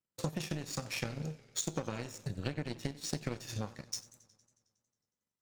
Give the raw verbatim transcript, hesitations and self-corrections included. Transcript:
to officially sanction, supervise, and regulate securities markets.